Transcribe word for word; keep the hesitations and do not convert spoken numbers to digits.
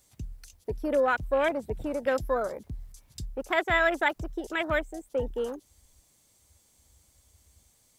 The cue to walk forward is the cue to go forward. Because I always like to keep my horses thinking,